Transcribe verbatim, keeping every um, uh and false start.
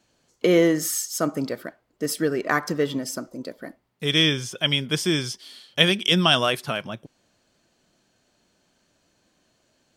is something different. This really, Activision is something different. It is. I mean, this is, I think in my lifetime, like